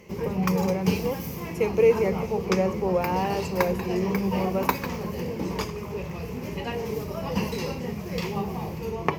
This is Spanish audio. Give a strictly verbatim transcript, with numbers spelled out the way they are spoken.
con mi mejor amigo, siempre decía como puras bobadas o así, un humor bastante